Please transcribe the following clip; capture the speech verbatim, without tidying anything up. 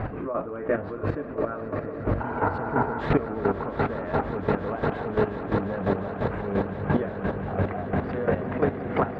right the way down with a simple balance. So people still walk across there with the absolutely level. Yeah. Okay. So completely flat.